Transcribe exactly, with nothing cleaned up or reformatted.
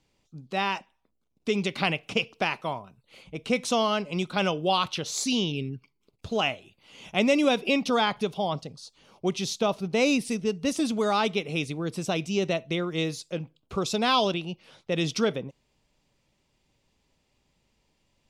that thing to kind of kick back on. It kicks on and you kind of watch a scene play. And then you have interactive hauntings, which is stuff that they say that this is where I get hazy, where it's this idea that there is a personality that is driven.